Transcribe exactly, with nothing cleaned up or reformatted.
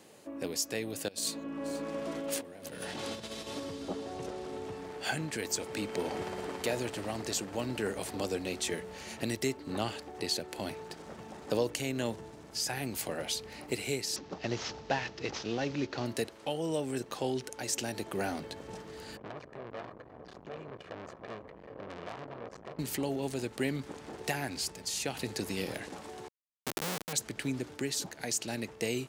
that would stay with us forever. Hundreds of people gathered around this wonder of Mother Nature, and it did not disappoint. The volcano sang for us. It hissed and it spat its lively content all over the cold Icelandic ground. The flow over the brim danced and shot into the air. Between the brisk Icelandic day